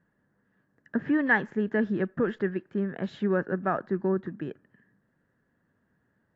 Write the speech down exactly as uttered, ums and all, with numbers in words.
A few nights later he approached the victim as she was about to go to bed.